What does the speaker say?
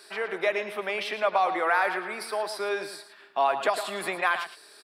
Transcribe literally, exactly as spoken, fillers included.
To get information about your Azure resources, uh, just using natural